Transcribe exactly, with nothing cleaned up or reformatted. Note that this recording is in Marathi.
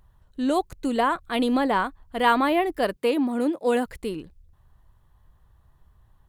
लोक तुला आणि मला रामायणकर्ते म्हणून ओळखतील.